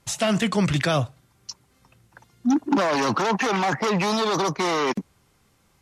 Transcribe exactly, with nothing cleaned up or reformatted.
bastante complicado. No, yo creo que más que el Junior, yo creo que